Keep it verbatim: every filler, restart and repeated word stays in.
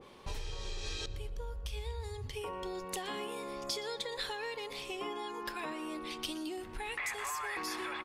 People killing, people dying, children hurting, hear them crying. Can you practice what you